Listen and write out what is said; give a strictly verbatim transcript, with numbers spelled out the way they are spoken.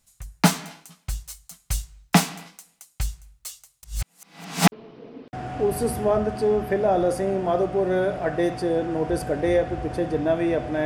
उस संबंध च फिलहाल असीं माधोपुर अड्डे च नोटिस कड्ढे आ कि पिच्छे जिन्ना भी अपना